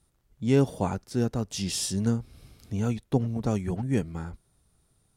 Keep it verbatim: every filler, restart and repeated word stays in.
耶和华这要到几时呢？你要动怒到永远吗？